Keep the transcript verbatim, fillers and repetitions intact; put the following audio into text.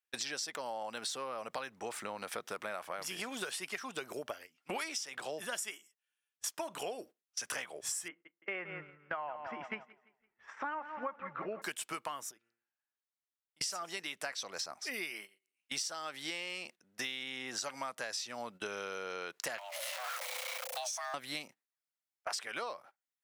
dit, je sais qu'on aime ça. On a parlé de bouffe, là. On a fait plein d'affaires. C'est, puis... c'est quelque chose de gros, pareil. Oui, c'est gros. C'est, c'est, c'est pas gros. C'est très gros. C'est énorme. C'est, c'est cent fois plus gros que tu peux penser. Il s'en vient des taxes sur l'essence. Et... Il s'en vient des augmentations de tarifs. Il s'en vient. Parce que là,